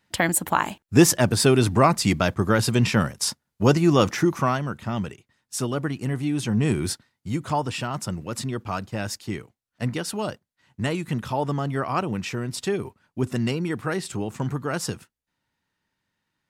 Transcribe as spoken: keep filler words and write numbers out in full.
Terms apply. This episode is brought to you by Progressive Insurance. Whether you love true crime or comedy, celebrity interviews or news, you call the shots on what's in your podcast queue. And guess what? Now you can call them on your auto insurance too with the Name Your Price tool from Progressive.